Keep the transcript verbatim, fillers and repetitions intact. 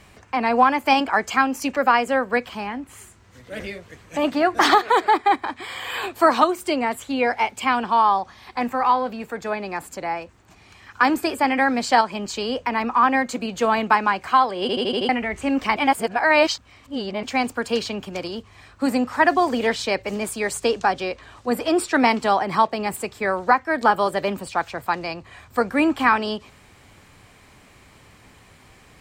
And I want to thank our town supervisor, Rick Hance. Right here. Thank you. for hosting us here at Town Hall and for all of you for joining us today. I'm State Senator Michelle Hinchy, and I'm honored to be joined by my colleague, Senator Tim Kent, in Transportation Committee, whose incredible leadership in this year's state budget was instrumental in helping us secure record levels of infrastructure funding for Greene County